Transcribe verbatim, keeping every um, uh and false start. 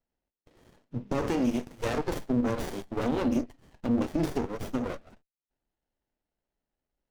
Va tenir llargues converses durant la nit amb la Miss Dolors de Webber.